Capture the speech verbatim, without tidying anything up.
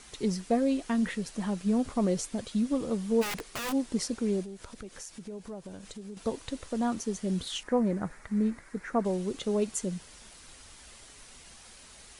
is very anxious to have your promise that you will avoid all disagreeable topics with your brother till the doctor pronounces him strong enough to meet the trouble which awaits him.